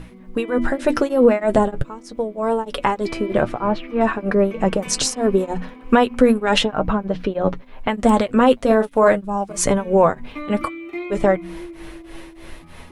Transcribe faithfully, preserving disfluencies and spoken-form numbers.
We were perfectly aware that a possible warlike attitude of Austria-Hungary against Serbia might bring Russia upon the field, and that it might therefore involve us in a war, in accordance with our